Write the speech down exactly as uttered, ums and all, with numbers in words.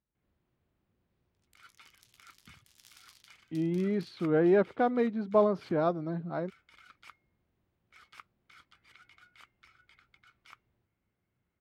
Isso, aí ia ficar meio desbalanceado, né? Aí...